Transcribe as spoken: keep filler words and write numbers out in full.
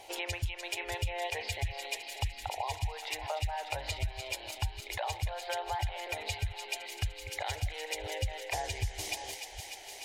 Gimme, gimme, gimme, medicine. I won't put you for my pussy. You don't buzz up my energy. You don't deal in it mentally.